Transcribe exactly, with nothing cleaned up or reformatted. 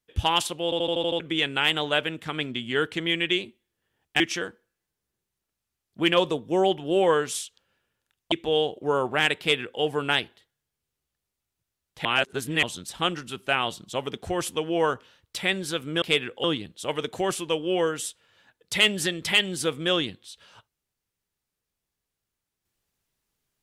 possible to be a nine eleven coming to your community in the future? We know the world wars, people were eradicated overnight. Thousands, hundreds of thousands. Over the course of the war, tens of millions. Over the course of the wars, tens and tens of millions.